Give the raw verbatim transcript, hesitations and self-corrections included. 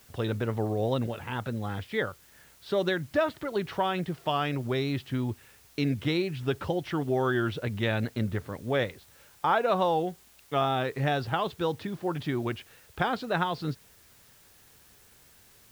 played a bit of a role in what happened last year. So they're desperately trying to find ways to engage the culture warriors again in different ways. Idaho uh, has House Bill two forty-two, which passed in the House and